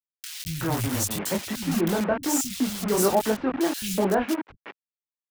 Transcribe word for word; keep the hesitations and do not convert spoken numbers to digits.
Blanc, je l'ai dit. Est-ce que c'est le même bateau? Ici, on ne remplace rien, on ajoute.